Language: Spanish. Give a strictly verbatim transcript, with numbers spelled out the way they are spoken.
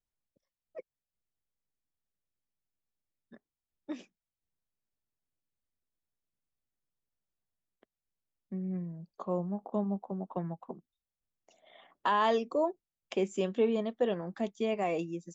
Mm, ¿cómo, cómo, cómo, cómo, cómo? Algo que siempre viene pero nunca llega y es